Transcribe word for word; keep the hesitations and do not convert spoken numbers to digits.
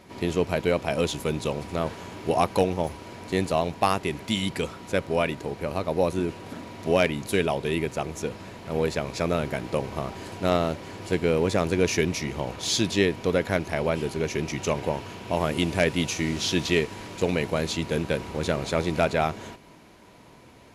听说排队要排二十分钟。那我阿公吼，今天早上八点第一个在博爱里投票，他搞不好是博爱里最老的一个长者。那我也想相当的感动哈。那这个我想这个选举哈，世界都在看台湾的这个选举状况，包含印太地区、世界、中美关系等等。我想相信大家。